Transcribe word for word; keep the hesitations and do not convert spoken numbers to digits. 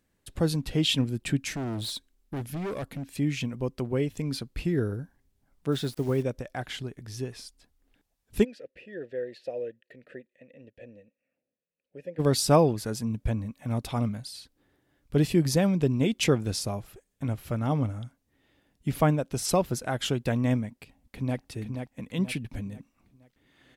This presentation of the two truths reveal our confusion about the way things appear versus the way that they actually exist. Things appear very solid, concrete, and independent. We think of ourselves as independent and autonomous. But if you examine the nature of the self and of phenomena, you find that the self is actually dynamic, connected, and interdependent.